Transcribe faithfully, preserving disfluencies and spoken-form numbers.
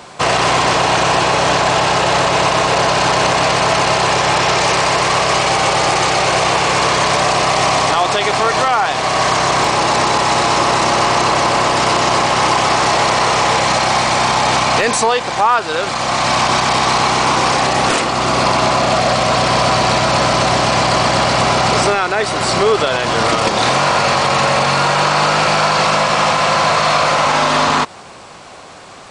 Now we'll take it for a drive. Insulate the positive. Listen how nice and smooth that engine runs.